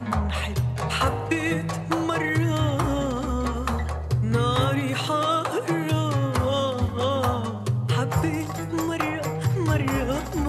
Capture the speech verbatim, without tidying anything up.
نحب حبيت مرة ناري حارة، حبيت مرة مرة